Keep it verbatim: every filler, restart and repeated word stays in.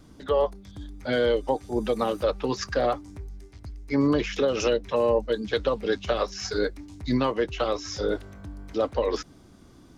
wokół Donalda Tuska i myślę, że to będzie dobry czas i nowy czas dla Polski.